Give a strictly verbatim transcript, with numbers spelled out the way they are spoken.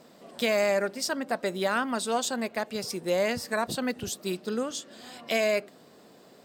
Και ρωτήσαμε τα παιδιά, μας δώσανε κάποιες ιδέες, γράψαμε τους τίτλους. Ε,